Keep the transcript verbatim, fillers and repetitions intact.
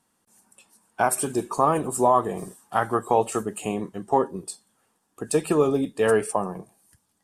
After the decline of logging, agriculture became important, particularly dairy farming.